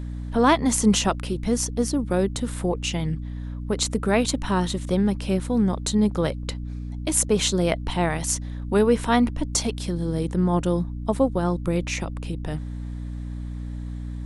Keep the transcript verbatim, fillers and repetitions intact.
Politeness in shopkeepers is a road to fortune, which the greater part of them are careful not to neglect, especially at Paris, where we find particularly the model of a well-bred shopkeeper.